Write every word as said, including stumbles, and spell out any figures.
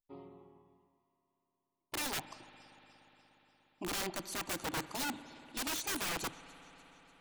«Паук!» — громко цокал каблуком и вошла Вадик.